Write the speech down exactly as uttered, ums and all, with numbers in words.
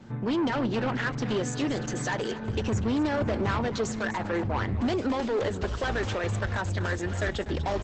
We know you don't have to be a student to study, because we know that knowledge is for everyone. Mint Mobile is the clever choice for customers in search of the ultimate